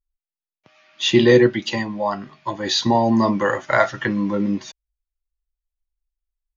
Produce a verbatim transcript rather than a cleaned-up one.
She later became one of a small number of African women.